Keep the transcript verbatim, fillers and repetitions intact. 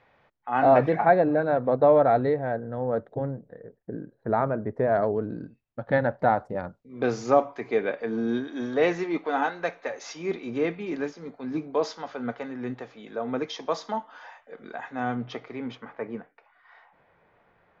اه، عندك دي حق. الحاجة اللي انا بدور عليها، ان هو تكون في ال- في العمل بتاعي او المكانة بتاعتي يعني. بالظبط كده، ال- لازم يكون عندك تأثير إيجابي، لازم يكون ليك بصمة في المكان اللي انت فيه. لو مالكش بصمة، احنا متشكرين، مش محتاجينك.